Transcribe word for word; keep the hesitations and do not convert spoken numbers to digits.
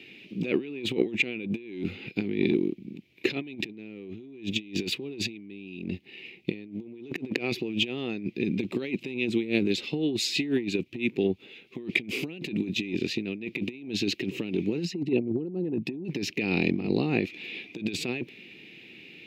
that really is what we're trying to do. I mean, coming to know who is Jesus, what does he mean? And when we look at the Gospel of John, the great thing is we have this whole series of people who are confronted with Jesus. You know, Nicodemus is confronted. What does he do? I mean, what am I going to do with this guy in my life? The disciples.